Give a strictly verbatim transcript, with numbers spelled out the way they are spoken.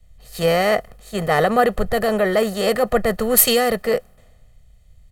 ஏ இந்த அலமாரி புத்தகங்கள்ல ஏகப்பட்ட தூசியா இருக்கு.